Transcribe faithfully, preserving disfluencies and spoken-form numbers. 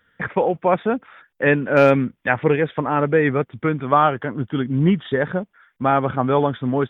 echt wel oppassen. En um, ja, voor de rest van A naar B, wat de punten waren, kan ik natuurlijk niet zeggen. Maar we gaan wel langs de mooiste